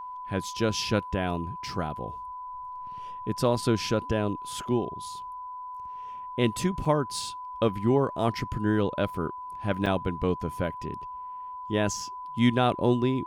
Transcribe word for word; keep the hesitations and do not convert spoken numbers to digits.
has just shut down travel. It's also shut down schools. And two parts of your entrepreneurial effort have now been both affected. Yes, you not only